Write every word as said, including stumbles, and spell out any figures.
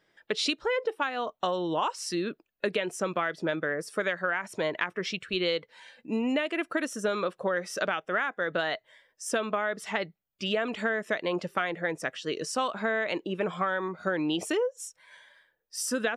But she planned to file a lawsuit against some Barb's members for their harassment after she tweeted negative criticism, of course, about the rapper, but some Barbs had D M'd her, threatening to find her and sexually assault her and even harm her nieces. So that's